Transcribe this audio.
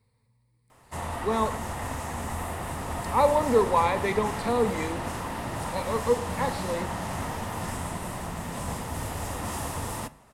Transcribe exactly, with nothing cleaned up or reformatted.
Well, I wonder why they don't tell you, uh, or, or actually,